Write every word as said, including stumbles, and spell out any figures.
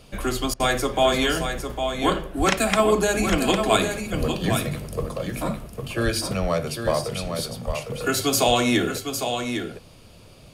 Christmas lights up all year? Lights up all year? What, what the hell would that even look like? That even look like? Look like? Huh? I'm curious to know why this bothers you so much. Christmas all year. Christmas all year.